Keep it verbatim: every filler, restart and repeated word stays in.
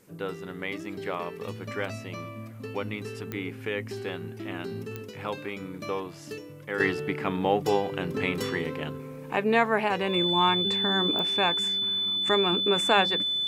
does an amazing job of addressing what needs to be fixed and, and helping those areas become mobile and pain-free again. I've never had any long-term effects from a massage. It